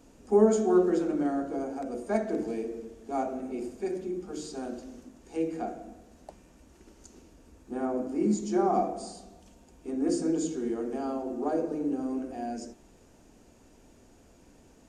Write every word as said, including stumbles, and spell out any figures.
Poorest workers in America have effectively gotten a fifty percent pay cut. Now, these jobs in this industry are now rightly known as